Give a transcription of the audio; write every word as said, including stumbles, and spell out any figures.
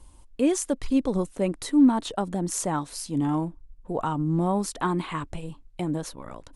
It's the people who think too much of themselves, you know, who are most unhappy in this world.